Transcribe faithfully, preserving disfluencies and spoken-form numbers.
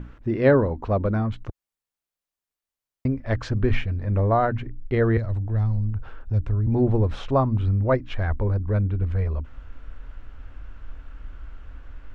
The Aero Club announced the exhibition in a large area of ground that the removal of slums in Whitechapel had rendered available.